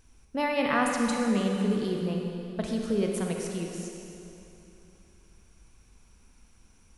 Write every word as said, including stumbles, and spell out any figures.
Marian asked him to remain for the evening, but he pleaded some excuse.